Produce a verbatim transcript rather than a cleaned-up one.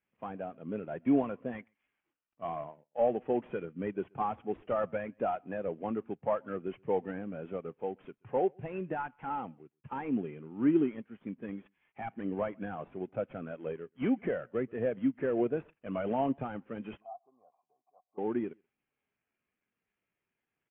find out in a minute. I do want to thank uh, all the folks that have made this possible. Starbank dot net, a wonderful partner of this program, as are the folks at propane dot com with timely and really interesting things happening right now. So we'll touch on that later. UCare, great to have UCare with us, and my longtime friend just Gordy.